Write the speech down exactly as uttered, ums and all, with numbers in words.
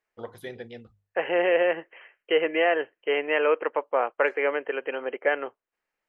por lo que estoy entendiendo. Qué genial, qué genial, otro papá, prácticamente latinoamericano.